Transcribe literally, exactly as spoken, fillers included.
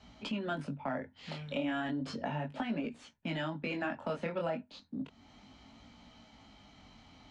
eighteen months apart, mm-hmm. and uh, playmates, you know, being that close. They were like